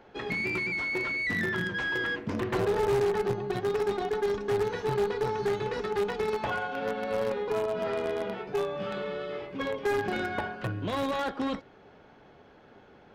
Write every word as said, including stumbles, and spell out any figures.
Movaku